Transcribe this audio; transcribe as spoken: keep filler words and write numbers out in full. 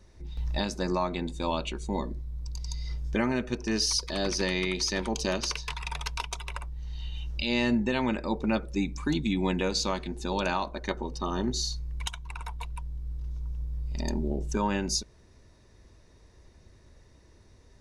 as they log in to fill out your form. But I'm going to put this as a sample test, and then I'm going to open up the preview window so I can fill it out a couple of times, and we'll fill in some